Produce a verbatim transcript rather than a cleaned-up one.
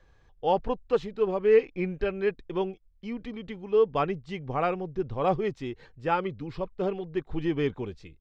অপ্রত্যাশিতভাবে ইন্টারনেট এবং ইউটিলিটিগুলো বাণিজ্যিক ভাড়ার মধ্যে ধরা হয়েছে যা আমি দু সপ্তাহের মধ্যে খুঁজে বের করেছি।